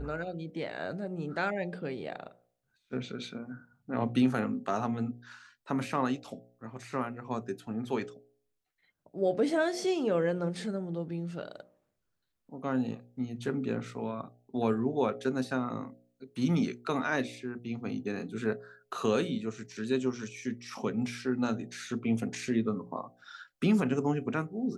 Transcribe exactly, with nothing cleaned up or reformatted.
能让你点，那你当然可以啊。是是是，然后冰粉把他们他们上了一桶，然后吃完之后得重新做一桶。我不相信有人能吃那么多冰粉。我告诉你，你真别说，我如果真的像比你更爱吃冰粉一点点，就是可以就是直接就是去纯吃那里吃冰粉吃一顿的话，冰粉这个东西不占肚子。